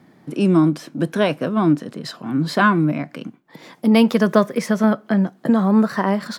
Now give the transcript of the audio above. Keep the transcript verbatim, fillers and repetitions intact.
iemand betrekken, want het is gewoon een samenwerking. En denk je dat dat, is dat een, een, een handige eigenschap?